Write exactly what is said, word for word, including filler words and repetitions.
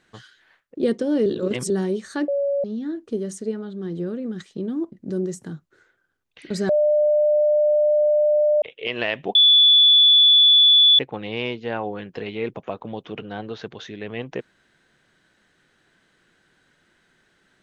Y a todo el, o- Em, la hija que tenía, que ya sería más mayor, imagino, ¿dónde está? O sea, en la época con ella o entre ella y el papá como turnándose posiblemente,